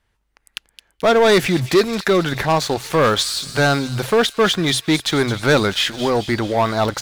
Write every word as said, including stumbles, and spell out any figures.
By the way, if you didn't go to the castle first, then the first person you speak to in the village will be the one Alex